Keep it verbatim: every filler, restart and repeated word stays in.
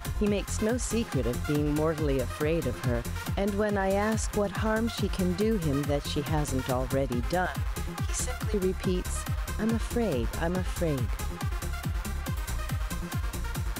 He makes no secret of being mortally afraid of her, and when I ask what harm she can do him that she hasn't already done, he simply repeats, "I'm afraid, I'm afraid."